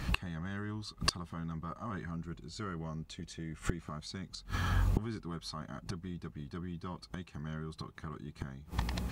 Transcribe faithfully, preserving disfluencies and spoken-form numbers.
K M Aerials, telephone number oh eight hundred, oh one, two two three five six, or visit the website at w w w dot a k m aerials dot co dot u k.